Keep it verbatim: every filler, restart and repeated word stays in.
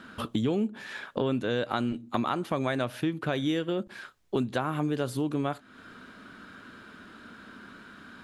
jung und äh, an, am Anfang meiner Filmkarriere und da haben wir das so gemacht,